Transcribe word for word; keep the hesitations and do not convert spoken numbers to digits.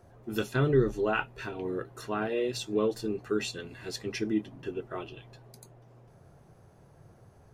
The founder of Lap Power, Claes Welton Persson, has contributed to the project.